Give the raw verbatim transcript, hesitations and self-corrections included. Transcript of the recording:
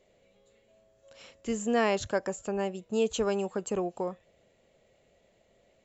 ты знаешь как остановить нечего нюхать руку